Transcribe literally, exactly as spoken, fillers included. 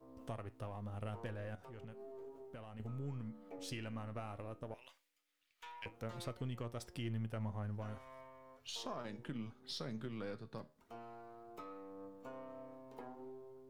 tarvittavaa määrää pelejä, jos ne pelaa niinku mun silmään väärällä tavalla. Että saatko Niko tästä kiinni, mitä mä hain vai? Sain kyllä, sain kyllä ja tota...